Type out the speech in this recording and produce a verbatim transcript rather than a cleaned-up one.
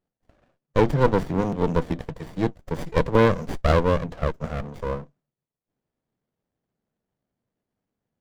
Ältere Versionen wurden dafür kritisiert, dass sie Adware und Spyware enthalten haben sollen.